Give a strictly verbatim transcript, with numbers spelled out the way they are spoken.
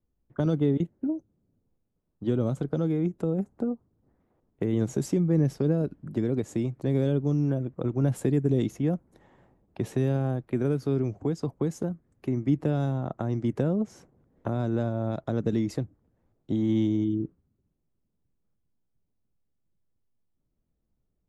cercano que he visto, yo lo más cercano que he visto de esto, eh, y no sé si en Venezuela, yo creo que sí, tiene que haber alguna, alguna serie televisiva que sea, que trate sobre un juez o jueza que invita a invitados a la, a la televisión. Y